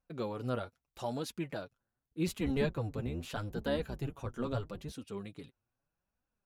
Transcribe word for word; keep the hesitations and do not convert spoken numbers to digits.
गव्हर्नराक, Thomas पिटाक, east India कंपनीन शांततायेखातीर खटलो घालपाची सुचोवणी केली.